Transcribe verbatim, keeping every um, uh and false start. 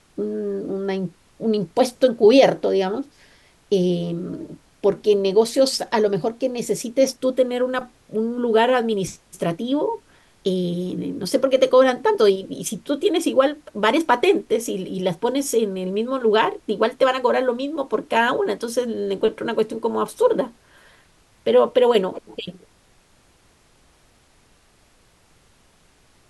un, una in- un impuesto encubierto, digamos, em, porque en negocios a lo mejor que necesites tú tener una, un lugar administrativo, eh, no sé por qué te cobran tanto. Y, y si tú tienes igual varias patentes y, y las pones en el mismo lugar, igual te van a cobrar lo mismo por cada una. Entonces le encuentro una cuestión como absurda. Pero, pero bueno, ok.